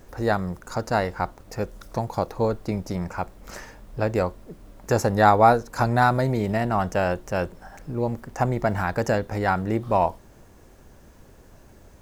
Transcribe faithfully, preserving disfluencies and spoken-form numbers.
พยายามเข้าใจครับเธอต้องขอโทษจริงๆครับแล้วเดี๋ยวจะสัญญาว่าครั้งหน้าไม่มีแน่นอนจะจะร่วมถ้ามีปัญหาก็จะพยายามรีบบอก